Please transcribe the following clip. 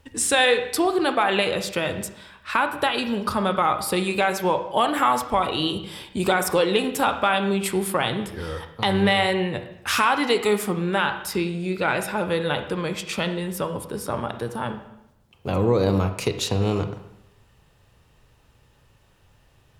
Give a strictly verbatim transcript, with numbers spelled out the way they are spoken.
So talking about latest trends, how did that even come about? So you guys were on House Party, you guys got linked up by a mutual friend, yeah. and um, then how did it go from that to you guys having like the most trending song of the summer at the time? I wrote it in my kitchen, innit?